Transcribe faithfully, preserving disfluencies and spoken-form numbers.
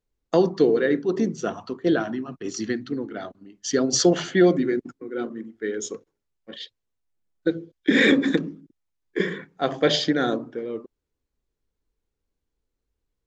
autore ha ipotizzato che l'anima pesi ventuno grammi, sia un soffio di ventuno grammi di peso. Affascinante, no?